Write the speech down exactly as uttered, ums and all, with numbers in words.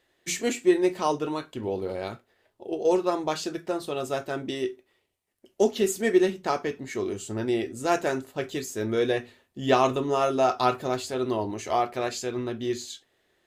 Düşmüş birini kaldırmak gibi oluyor ya. O, oradan başladıktan sonra zaten bir o kesime bile hitap etmiş oluyorsun. Hani zaten fakirsin, böyle yardımlarla arkadaşların olmuş. O arkadaşlarınla bir